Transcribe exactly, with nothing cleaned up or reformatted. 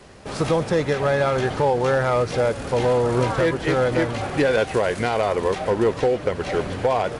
So don't take it right out of your cold warehouse at below room temperature. It, it, and then... it, yeah, that's right. Not out of a, a real cold temperature, but